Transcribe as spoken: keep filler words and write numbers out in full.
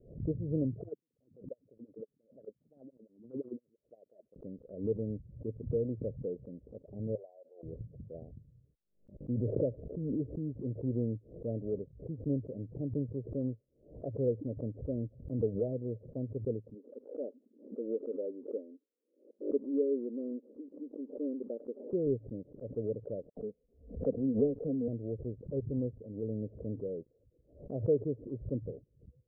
This is an important concept of immigration, and it's phenomenal. One of the reasons South Africans are living with the daily frustrations of unreliable risk supply. We discuss key issues including groundwater treatment and pumping systems, operational constraints, and the wider responsibilities across the water value chain. The D A remains deeply concerned about the seriousness of the water crisis, but we welcome Rand Water's openness and willingness to engage. Our focus is simple: